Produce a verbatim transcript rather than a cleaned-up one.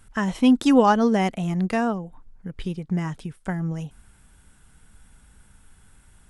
"I think you ought to let Anne go," repeated Matthew firmly.